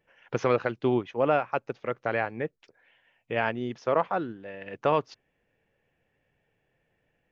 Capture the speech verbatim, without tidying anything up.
بس ما دخلتوش ولا حتى اتفرجت عليه على النت. يعني بصراحة ال- طه